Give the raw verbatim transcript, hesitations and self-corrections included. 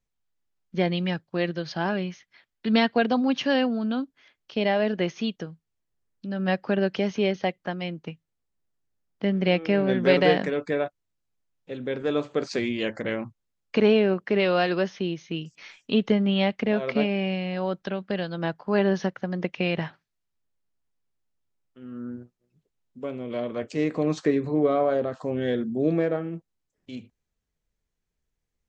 Ya ni me acuerdo, ¿sabes? Me acuerdo mucho de uno que era verdecito. No me acuerdo qué hacía exactamente. Tendría que Mm, el volver verde a... creo que era, el verde los perseguía, creo. Creo, creo, algo así, sí. Y tenía, La creo verdad, que otro, pero no me acuerdo exactamente qué era. mm, bueno, la verdad que con los que yo jugaba era con el Boomerang y